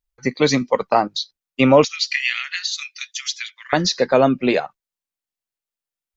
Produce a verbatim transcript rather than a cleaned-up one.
articles importants, i molts dels que hi ha ara són tot just esborranys que cal ampliar.